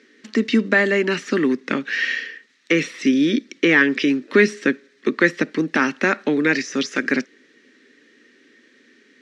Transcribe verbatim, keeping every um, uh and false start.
più bella in assoluto. E sì, e anche in questo, questa puntata ho una risorsa gratuita.